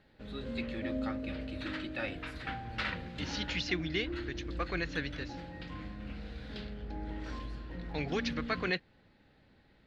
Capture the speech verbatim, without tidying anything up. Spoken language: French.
Et si tu sais où il est, bah, tu peux pas connaître sa vitesse. En gros, tu peux pas connaître